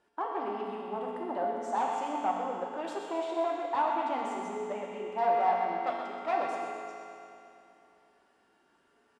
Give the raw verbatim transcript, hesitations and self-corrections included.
I believe you would have condoned the South Sea bubble and the persecution of the Albigenses if they had been carried out in effective coercement.